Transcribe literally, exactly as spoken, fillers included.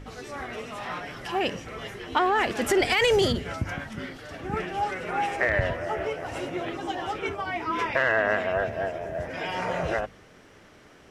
Okay. All right, it's an enemy.